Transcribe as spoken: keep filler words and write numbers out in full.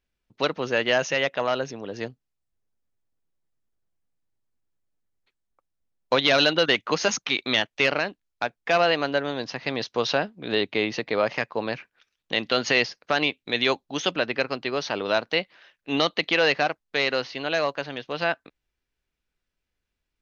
Cuerpo, o sea, ya se haya acabado la simulación. Oye, hablando de cosas que me aterran, acaba de mandarme un mensaje mi esposa de que dice que baje a comer. Entonces, Fanny, me dio gusto platicar contigo, saludarte. No te quiero dejar, pero si no le hago caso a mi esposa,